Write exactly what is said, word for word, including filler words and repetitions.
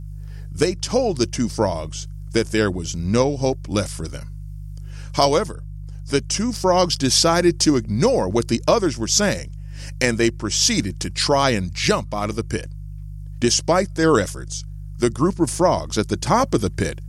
They told the two frogs that there was no hope left for them. However, the two frogs decided to ignore what the others were saying, and they proceeded to try and jump out of the pit. Despite their efforts, the group of frogs at the top of the pit